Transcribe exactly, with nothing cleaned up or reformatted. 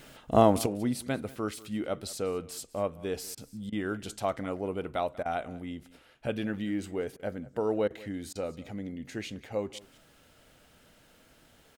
Um, so we spent the first few episodes of this year just talking a little bit about that, and we've had interviews with Evan Berwick, who's uh, becoming a nutrition coach.